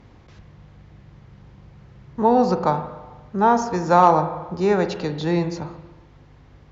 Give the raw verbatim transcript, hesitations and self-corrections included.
музыка нас связала девочки в джинсах